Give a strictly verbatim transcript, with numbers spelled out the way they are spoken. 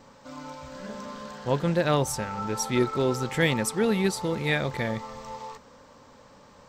Welcome to Elson. This vehicle is the train. It's really useful. Yeah, okay.